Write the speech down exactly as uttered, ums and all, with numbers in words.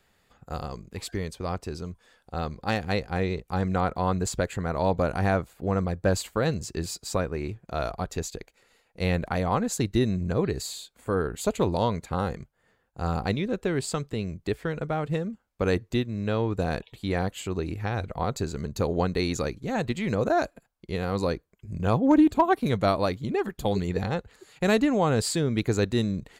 um, experience with autism. Um, I, I, I, I'm not on the spectrum at all, but I have one of my best friends is slightly uh, autistic. And I honestly didn't notice for such a long time. Uh, I knew that there was something different about him, but I didn't know that he actually had autism until one day he's like, yeah, did you know that? You know, I was like, no, what are you talking about? Like, you never told me that. And I didn't want to assume because I didn't